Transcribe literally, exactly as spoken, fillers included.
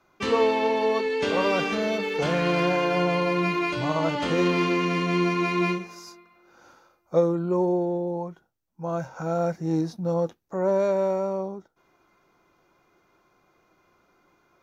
Lord, I have found my peace. O Lord, my heart is not proud.